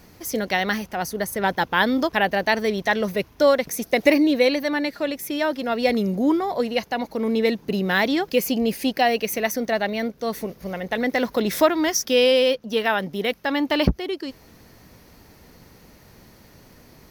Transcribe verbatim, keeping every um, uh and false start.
sino que además esta basura se va tapando para tratar de evitar los vectores. Existen tres niveles de manejo del lixiviado, aquí no había ninguno. Hoy día estamos con un nivel primario, que significa de que se le hace un tratamiento fun- fundamentalmente a los coliformes que llegaban directamente al estero y que